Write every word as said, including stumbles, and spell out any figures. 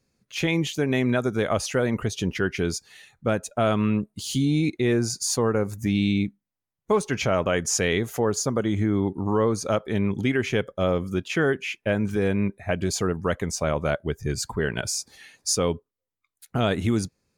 changed their name. Now that they're Australian Christian Churches, but um, he is sort of the poster child, I'd say, for somebody who rose up in leadership of the church and then had to sort of reconcile that with his queerness. So uh, he was